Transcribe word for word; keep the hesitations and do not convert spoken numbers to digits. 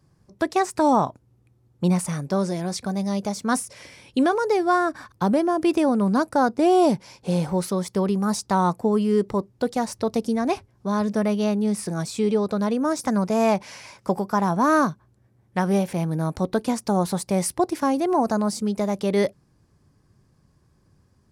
ポッドキャスト、皆さんどうぞよろしくお願いいたします。今まではアベマビデオの中で、えー、放送しておりましたこういうポッドキャスト的なねワールドレゲエニュースが終了となりましたので、ここからはラブ エフエム のポッドキャスト、そして Spotify でもお楽しみいただける